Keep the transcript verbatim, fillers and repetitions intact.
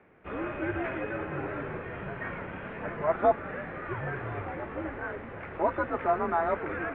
WhatsApp. What's the